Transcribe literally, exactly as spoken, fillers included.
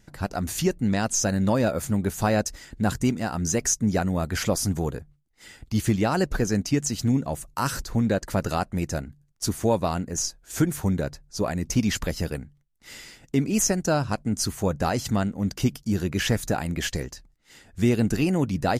hat am vierten März seine Neueröffnung gefeiert, nachdem er am sechsten Januar geschlossen wurde. Die Filiale präsentiert sich nun auf achthundert Quadratmetern. Zuvor waren es fünfhundert, so eine Teddy-Sprecherin. Im E-Center hatten zuvor Deichmann und Kick ihre Geschäfte eingestellt. Während Reno die Deichmann